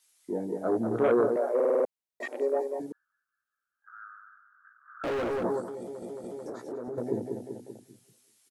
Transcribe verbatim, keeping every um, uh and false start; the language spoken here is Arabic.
يعني أو من رأيك أول